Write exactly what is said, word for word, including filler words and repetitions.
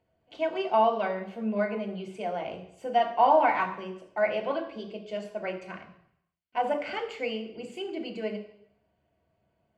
Can't we all learn from Morgan and U C L A so that all our athletes are able to peak at just the right time? As a country, we seem to be doing